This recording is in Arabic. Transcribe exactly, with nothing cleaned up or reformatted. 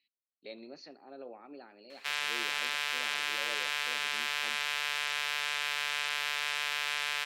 لإن مثلًا أنا لو عامل عملية حسابية عايز أحسبها على الAI وأحسبها بدماغ حد